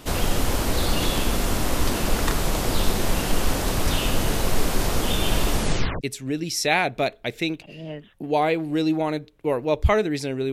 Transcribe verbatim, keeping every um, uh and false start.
It's really sad, but I think why I really wanted, or well, part of the reason I really